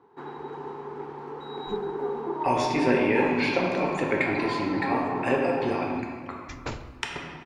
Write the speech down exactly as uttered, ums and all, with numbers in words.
Aus dieser Ehe stammt auch der bekannte Chemiker Albert Ladenburg.